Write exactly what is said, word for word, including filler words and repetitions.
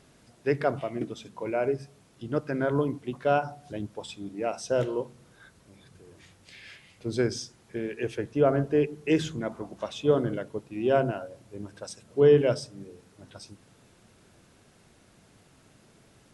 de campamentos escolares, y no tenerlo implica la imposibilidad de hacerlo. Entonces, eh, efectivamente es una preocupación en la cotidiana de, de nuestras escuelas y de nuestras instituciones.